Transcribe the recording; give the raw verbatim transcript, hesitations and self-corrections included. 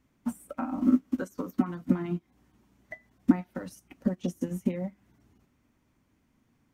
Um, this was one of my my first purchases here.